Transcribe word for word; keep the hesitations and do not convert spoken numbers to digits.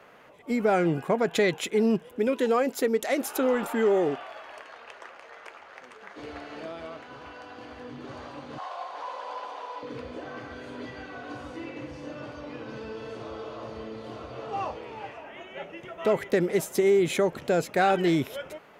Ivan Kovacic in Minute neunzehn mit eins zu null in Führung. Doch dem S C E schockt das gar nicht.